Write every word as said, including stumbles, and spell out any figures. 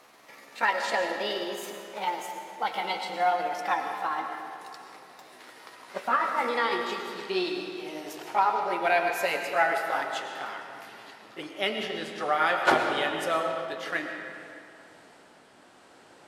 try to show you these as, like I mentioned earlier, as carbon fiber. The five ninety-nine G T B is probably what I would say it's Ferrari's flagship car. The engine is derived out of the Enzo, the Trent